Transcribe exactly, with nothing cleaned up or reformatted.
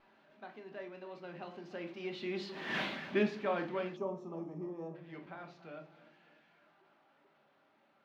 Back in the day when there was no health and safety issues, this guy, Dwayne Johnson over here, your pastor,